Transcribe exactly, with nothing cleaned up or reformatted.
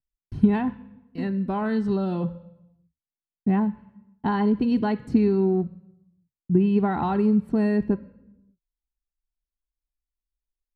Yeah, and bar is low. Yeah. Uh, anything you'd like to leave our audience with?